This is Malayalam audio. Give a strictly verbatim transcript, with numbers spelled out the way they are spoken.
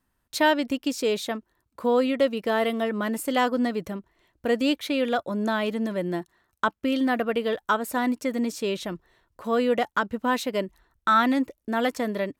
ശിക്ഷാവിധിക്ക് ശേഷം ഖോയുടെ വികാരങ്ങൾ മനസ്സിലാകുന്നവിധം പ്രതീക്ഷയുള്ള ഒന്നായിരുന്നുവെന്ന് അപ്പീൽ നടപടികൾ അവസാനിച്ചതിന് ശേഷം ഖോയുടെ അഭിഭാഷകൻ ആനന്ദ് നളചന്ദ്രൻ